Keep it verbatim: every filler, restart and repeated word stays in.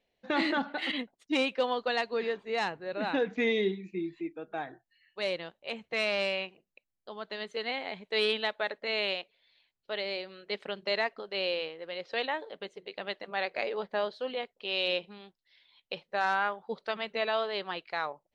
Sí, como con la curiosidad, ¿verdad? Sí, sí, sí, total. Bueno, este, como te mencioné, estoy en la parte fre- de frontera co- de, de Venezuela, específicamente en Maracaibo, estado Zulia, que es, mm, está justamente al lado de Maicao.